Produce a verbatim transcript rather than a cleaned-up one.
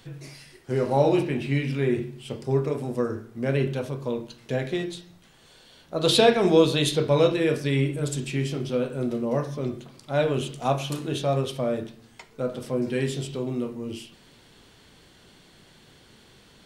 who have always been hugely supportive over many difficult decades. And the second was the stability of the institutions in the north, and I was absolutely satisfied that the foundation stone that was